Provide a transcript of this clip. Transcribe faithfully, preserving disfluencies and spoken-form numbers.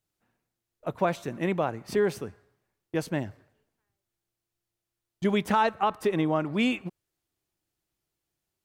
A question. Anybody? Seriously. Yes, ma'am. Do we tithe up to anyone? We